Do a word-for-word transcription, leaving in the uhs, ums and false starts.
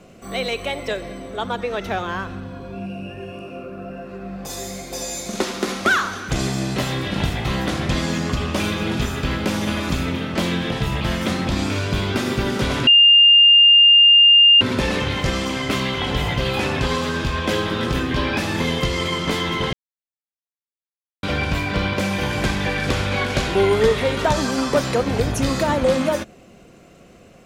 你你跟住諗下邊個唱啊？煤氣燈不敢映照街裏一